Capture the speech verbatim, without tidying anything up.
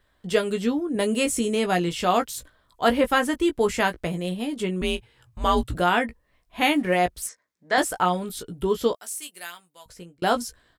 जंगजू नंगे सीने वाले शॉर्ट्स और हिफाजती पोशाक पहने हैं जिनमें माउथ गार्ड, हैंड रैप्स, दस आउंस दो सौ अस्सी ग्राम बॉक्सिंग ग्लव्स